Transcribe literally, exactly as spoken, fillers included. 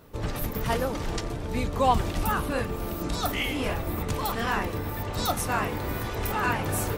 Hallo. Willkommen. fünf, vier, drei, zwei, eins.